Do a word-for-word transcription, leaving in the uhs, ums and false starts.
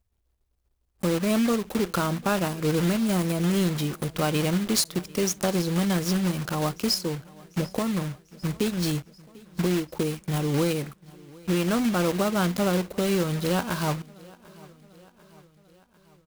Orurembo rukuru Kampala rurimu emyanya mingi otwariremu disitulikiti ezitari zimwe na zimwe nka Wakiso, Mukono, Mpigi, Bwikwe na Luweero. Rwine omubaro gw'abantu abarikweyongyera aha